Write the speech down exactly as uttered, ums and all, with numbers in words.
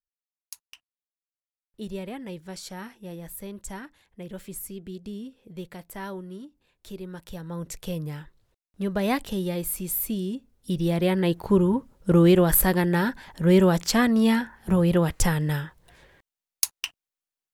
Iria rĩa Naivasha, Yaya Center, Nairobi C B D, Thika Taũni, Kĩrĩma kĩa Mount Kenya. Nyũmba ya K I C C, Iria rĩa Naikuru, Rũĩ rwa Sagana, Rũĩ rwa Chania, Rũĩ rwa Tana.